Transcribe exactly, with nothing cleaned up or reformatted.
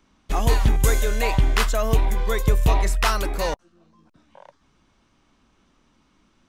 I hope you break your neck, bitch, I hope you break your fucking spinal cord.